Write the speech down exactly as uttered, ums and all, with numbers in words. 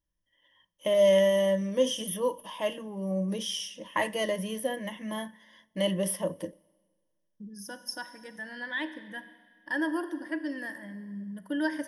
آآ مش ذوق حلو ومش حاجة لذيذة إن إحنا نلبسها وكده. بالضبط، صح جدًا، أنا معاكِ في ده. أنا برضه باحب إن إن كل واحد